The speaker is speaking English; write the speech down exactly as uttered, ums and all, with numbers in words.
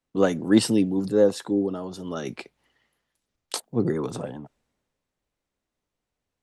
like, recently moved to that school when I was in, like what grade was I in?